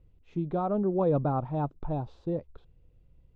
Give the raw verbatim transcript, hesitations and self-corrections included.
She got underway about half past six.